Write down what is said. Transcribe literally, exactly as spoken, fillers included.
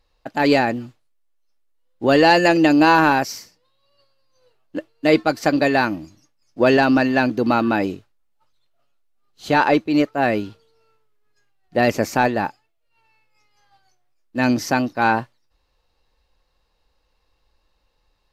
At ayan, wala nang nangahas na ipagsanggalang, wala man lang dumamay. Siya ay pinitay dahil sa sala ng sangka